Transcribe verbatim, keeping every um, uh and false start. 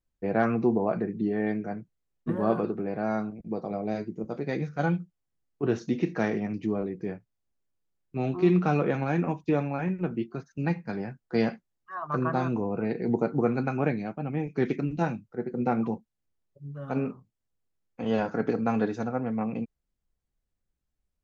belerang tuh bawa dari Dieng kan, dibawa batu Hmm. belerang buat oleh-oleh gitu. Tapi kayaknya sekarang udah sedikit kayak yang jual itu ya. Mungkin Hmm. kalau yang lain, opsi yang lain lebih ke snack kali ya, kayak Ya, kentang makanan. goreng, eh, bukan bukan kentang goreng ya, apa namanya, keripik kentang, keripik kentang tuh kan, Kentang. ya keripik kentang dari sana kan memang